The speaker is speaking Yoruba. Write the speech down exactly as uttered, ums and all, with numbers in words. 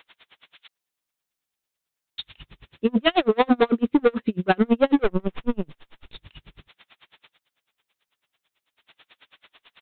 Ǹjẹ́ ìwọ mọ ibi tí mo fi ìgbànú yẹ́lò mi sí yìí?